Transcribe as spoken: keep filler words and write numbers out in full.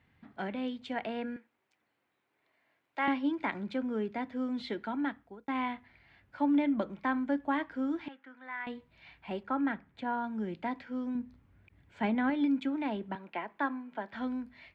ở đây cho em. Ta hiến tặng cho người ta thương sự có mặt của ta, không nên bận tâm với quá khứ hay tương lai, hãy có mặt cho người ta thương. Phải nói linh chú này bằng cả tâm và thân